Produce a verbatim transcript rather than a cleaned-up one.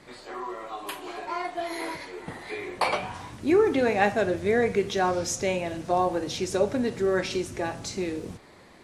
You were doing, I thought, a very good job of staying involved with it. She's opened the drawer, she's got two.